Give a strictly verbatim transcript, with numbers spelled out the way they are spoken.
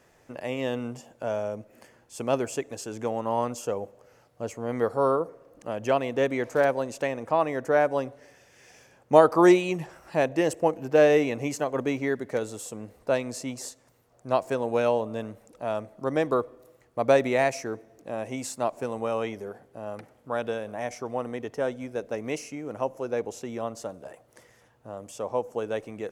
and uh, some other sicknesses going on, so let's remember her. Uh, Johnny and Debbie are traveling. Stan and Connie are traveling. Mark Reed had a dentist appointment today, and he's not going to be here because of some things. He's not feeling well. And then um, remember, my baby Asher, uh, he's not feeling well either. Um, Miranda and Asher wanted me to tell you that they miss you, and hopefully they will see you on Sunday. Um, so hopefully they can get